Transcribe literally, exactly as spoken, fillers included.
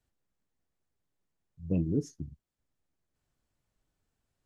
Bellissimo.